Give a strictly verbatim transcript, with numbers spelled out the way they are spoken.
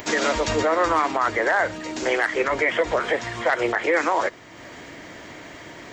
Que nosotros cruzados no vamos a quedar. Me imagino que eso, pues, o sea, me imagino no.